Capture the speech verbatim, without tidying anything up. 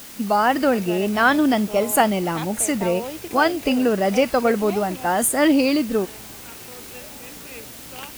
ವಾರದೊಳಗೆ ನಾನು ನನ್ನ ಕೆಲಸನೆಲ್ಲ ಮುಗಿಸಿದ್ರೆ ಒಂದ್ ತಿಂಗಳು ರಜೆ ತಗೊಳ್ಬೋದು ಅಂತ ಸರ್ ಹೇಳಿದ್ರು.